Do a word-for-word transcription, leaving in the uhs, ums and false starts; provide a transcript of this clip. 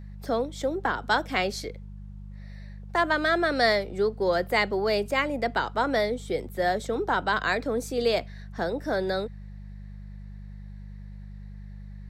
从熊宝宝开始。爸爸妈妈们如果再不为家里的宝宝们选择熊宝宝儿童系列，很可能